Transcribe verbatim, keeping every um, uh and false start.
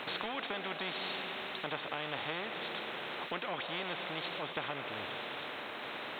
Es ist gut, wenn du dich an das eine hältst und auch jenes nicht aus der Hand lässt.